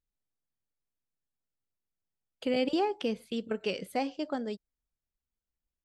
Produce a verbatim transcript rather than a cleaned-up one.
Creería que sí, porque sabes que cuando